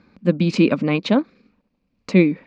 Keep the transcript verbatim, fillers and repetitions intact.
the beauty of nature. Two,